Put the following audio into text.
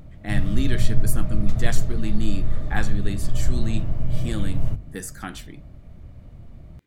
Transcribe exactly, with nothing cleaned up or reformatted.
And leadership is something we desperately need as it relates to truly healing this country.